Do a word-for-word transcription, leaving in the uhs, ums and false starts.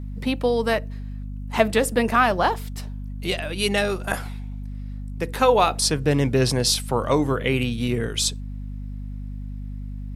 people that have just been kind of left. Yeah, you know, uh, the co-ops have been in business for over eighty years.